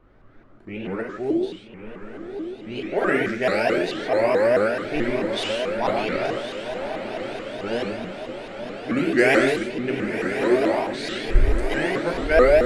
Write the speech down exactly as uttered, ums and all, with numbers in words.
The ripples, the orange guys are heroes, the blue guys in the rocks.